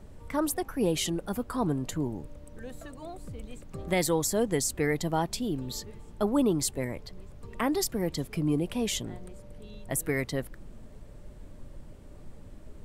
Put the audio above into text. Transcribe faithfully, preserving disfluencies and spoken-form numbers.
comes the creation of a common tool. There's also the spirit of our teams, a winning spirit, and a spirit of communication, a spirit of